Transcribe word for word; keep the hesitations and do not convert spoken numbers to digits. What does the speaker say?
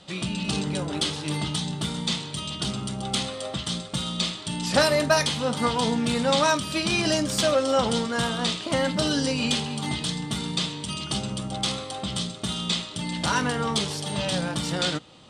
be going to. Turning back for home, you know I'm feeling so alone, I can't believe. Climbing on the stair, I turn around.